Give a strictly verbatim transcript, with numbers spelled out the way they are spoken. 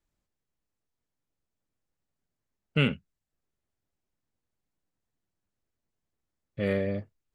うん。えー